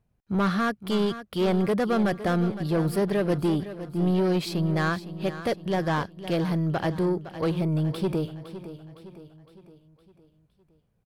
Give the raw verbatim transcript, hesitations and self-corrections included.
ꯃꯍꯥꯛꯀꯤ ꯀꯦꯟꯒꯗꯕ ꯃꯇꯝ ꯌꯧꯖꯗ꯭ꯔꯕꯗꯤ ꯃꯤꯑꯣꯏꯁꯤꯡꯅ ꯍꯦꯛꯇꯠꯂꯒ ꯀꯦꯜꯍꯟꯕ ꯑꯗꯨ ꯑꯣꯏꯍꯟꯅꯤꯡꯈꯤꯗꯦ꯫